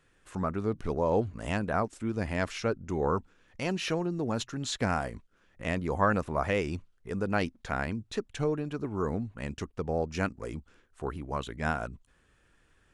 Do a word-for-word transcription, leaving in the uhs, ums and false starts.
from under the pillow and out through the half-shut door, and shone in the western sky, and Yoharneth Lahai, in the night time, tiptoed into the room and took the ball gently, for he was a god.